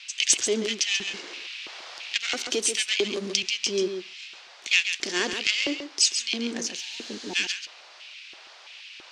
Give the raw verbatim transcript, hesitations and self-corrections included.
extrem intern. Aber oft geht es eben um Dinge, die ja, graduell zunehmen, also und nach